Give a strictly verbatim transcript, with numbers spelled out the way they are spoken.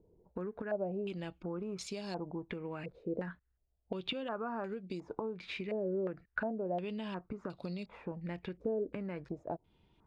orikuraba haihi na poliisi aha ruguuto rwa Kira. Otyo oraba aha Ruby's Old Kira Road kandi orabe n'aha Pizza Connection na Total Energies.